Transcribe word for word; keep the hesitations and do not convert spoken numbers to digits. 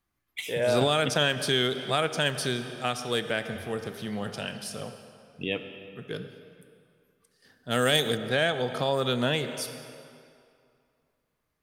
Yeah. There's a lot of time to a lot of time to oscillate back and forth a few more times. So yep, we're good. All right, with that, we'll call it a night.